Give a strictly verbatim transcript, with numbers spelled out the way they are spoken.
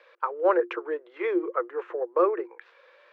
I want it to rid you of your forebodings.